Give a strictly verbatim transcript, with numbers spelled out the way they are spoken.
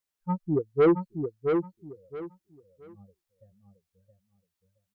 Copy of voice, copy of voice, copy of voice,